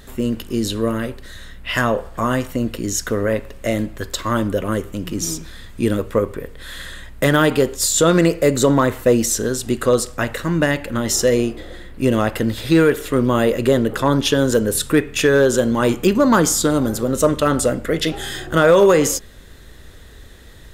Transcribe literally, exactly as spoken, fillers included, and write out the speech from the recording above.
think is right, how I think is correct, and the time that I think is, mm. you know, appropriate. And I get so many eggs on my faces because I come back and I say, you know, I can hear it through my, again, the conscience and the scriptures and my, even my sermons, when sometimes I'm preaching, and I always